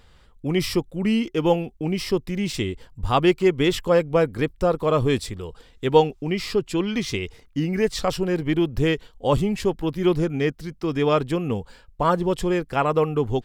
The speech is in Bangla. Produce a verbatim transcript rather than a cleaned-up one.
উনিশশো কুড়ি এবং উনিশশো তিরিশে ভাবেকে বেশ কয়েকবার গ্রেপ্তার করা হয়েছিল এবং উনিশশো চল্লিশে ইংরেজ শাসনের বিরুদ্ধে অহিংস প্রতিরোধের নেতৃত্ব দেওয়ার জন্য পাঁচ বছরের কারাদণ্ড ভোগ